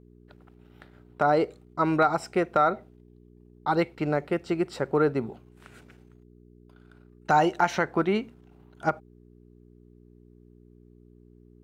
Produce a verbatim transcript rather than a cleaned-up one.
তাই আমরা আজকে তার আরেকটি নাকে চিকিৎসা করে দিব। তাই আশা করি